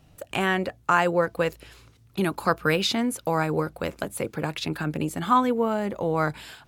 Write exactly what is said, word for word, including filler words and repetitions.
And I work with, you know, corporations, or I work with, let's say, production companies in Hollywood, or